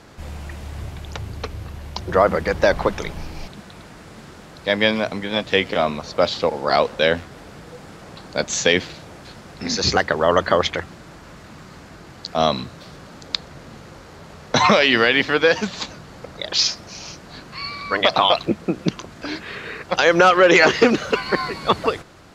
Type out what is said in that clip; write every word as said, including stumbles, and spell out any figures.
Driver, get there quickly. Okay, I'm gonna I'm gonna take um a special route there. That's safe. Is this like a roller coaster? Um. Are you ready for this? Yes. Bring it on. I am not ready. I am not ready. Oh my